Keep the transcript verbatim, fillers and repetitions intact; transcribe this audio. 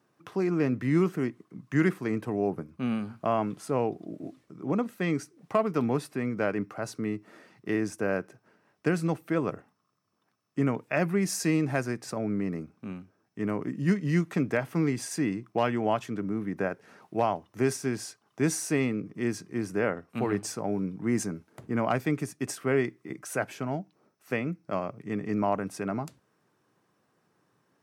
completely and beautifully, beautifully interwoven. Mm. Um, so one of the things, probably the most thing that impressed me is that there's no filler. You know, every scene has its own meaning. Mm. You know, you, you can definitely see while you're watching the movie that, wow, this is this scene is is there for mm-hmm. its own reason. You know, I think it's it's very exceptional thing uh, in in modern cinema.